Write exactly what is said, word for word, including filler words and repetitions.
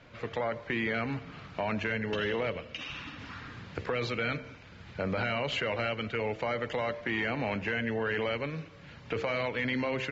o'clock p m on January eleventh. The President and the House shall have until five o'clock p m on January eleventh to file any motion